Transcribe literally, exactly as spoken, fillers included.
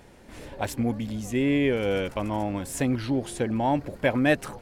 à se mobiliser euh, pendant cinq jours seulement pour permettre